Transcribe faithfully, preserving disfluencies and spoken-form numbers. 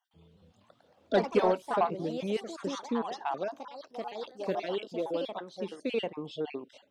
It hjoed formulier ferstjoerd hawwe, krije jo in archiveringslink.